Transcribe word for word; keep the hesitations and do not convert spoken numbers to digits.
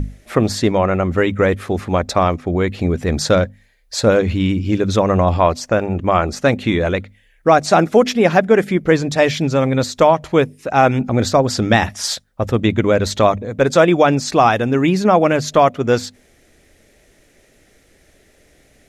from CMON, and I'm very grateful for my time for working with him. So so he, he lives on in our hearts and minds. Thank you, Alec. Right, so unfortunately, I have got a few presentations, and I'm going to start with um, I'm going to start with some maths. I thought it would be a good way to start, but it's only one slide. And the reason I want to start with this